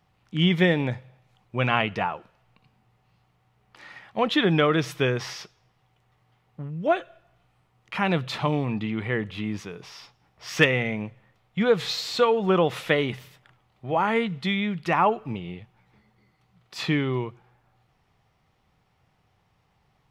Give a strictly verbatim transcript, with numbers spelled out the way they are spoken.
even when I doubt. I want you to notice this. What kind of tone do you hear Jesus saying, "You have so little faith, why do you doubt me?" to